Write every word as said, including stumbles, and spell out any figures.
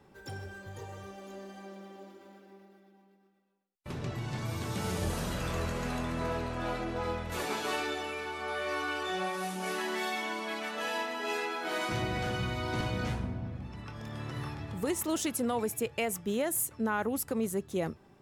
Вы слушаете новости эс би эс на русском языке.